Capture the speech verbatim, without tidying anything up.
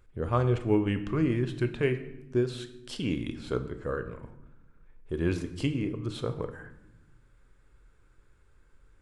Your Highness will be pleased to take this key, said the cardinal. It is the key of the cellar.